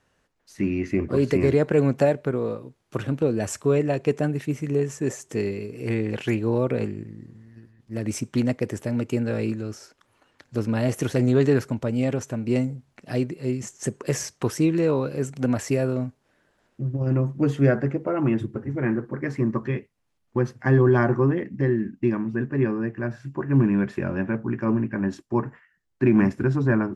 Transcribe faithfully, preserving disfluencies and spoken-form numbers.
Sí, cien por Oye, te ciento. quería preguntar, pero, por ejemplo, la escuela, ¿qué tan difícil es este el rigor, el, la disciplina que te están metiendo ahí los, los maestros, el nivel de los compañeros también? ¿Hay, hay- se- ¿es posible o es demasiado? Bueno, pues fíjate que para mí es súper diferente porque siento que, pues a lo largo de, del, digamos, del periodo de clases, porque mi universidad en República Dominicana es por trimestres, o sea, la-